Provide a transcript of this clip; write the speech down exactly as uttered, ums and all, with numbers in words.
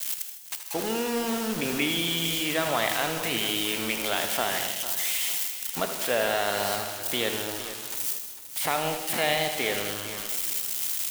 Cũng mình đi ra ngoài ăn thì mình lại phải mất uh, tiền xăng xe, tiền